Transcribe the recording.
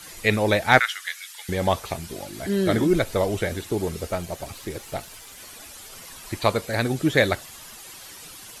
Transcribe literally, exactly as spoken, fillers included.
en ole ärsyke nyt, kun minä maksan tuolle. Mm. Tämä on niin yllättävän usein siis tullut niitä tämän tapaisesti, että sit saatetaan ihan niin kysellä